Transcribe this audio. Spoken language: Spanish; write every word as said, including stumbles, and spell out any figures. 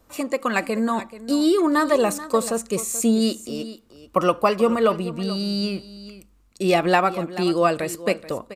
gente con la que no. Y una de las cosas que sí, y por lo cual yo me lo viví y hablaba contigo al respecto,